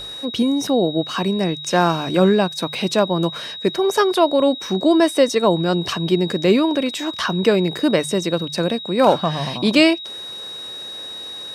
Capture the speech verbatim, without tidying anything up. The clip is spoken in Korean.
빈소, 뭐 발인 날짜, 연락처, 계좌번호, 그 통상적으로 부고 메시지가 오면 담기는 그 내용들이 쭉 담겨 있는 그 메시지가 도착을 했고요. 이게